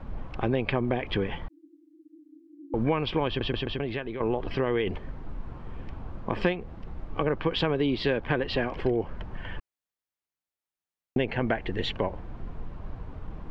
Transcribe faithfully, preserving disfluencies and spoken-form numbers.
and then come back to it. But one slice of haven't exactly got a lot to throw in. I think I'm going to put some of these uh, pellets out for, and then come back to this spot.